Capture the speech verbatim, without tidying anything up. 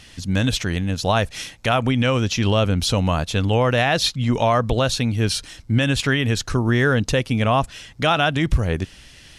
his ministry and in his life. God, we know that you love him so much. And Lord, as you are blessing his ministry and his career and taking it off, God, I do pray that